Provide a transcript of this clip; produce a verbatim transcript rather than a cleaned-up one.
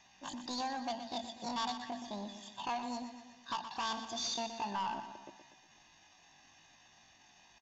To deal with his inadequacies, Curry had planned to shoot them all.